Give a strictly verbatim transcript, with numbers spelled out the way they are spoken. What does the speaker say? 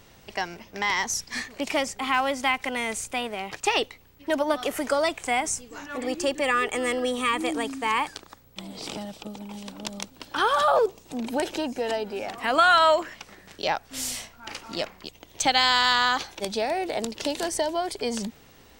Like a mask. Because how is that gonna stay there? Tape. No, but look, if we go like this, and we tape it on, and then we have it like that. I just gotta poke another hole. Oh, wicked good idea. Hello. Yep. Yep. Yep. Ta-da! The Jared and Keiko sailboat is